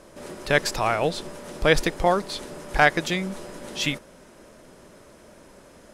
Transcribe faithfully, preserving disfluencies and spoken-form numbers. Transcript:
textiles, plastic parts, packaging, sheet